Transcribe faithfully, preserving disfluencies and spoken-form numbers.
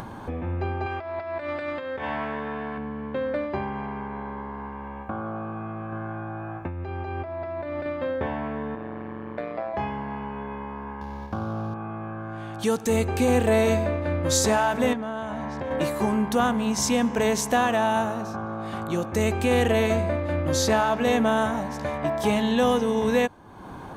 Yo te querré, no se hable más, y junto a mí siempre estarás. Yo te querré, no se hable más, y quien lo dude